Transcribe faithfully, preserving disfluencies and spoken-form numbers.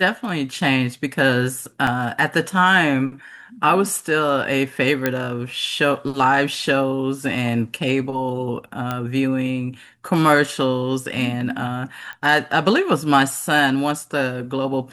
definitely changed because uh, at the time I was still a favorite of show live shows and cable uh, viewing commercials and uh, I, I believe it was my son once the global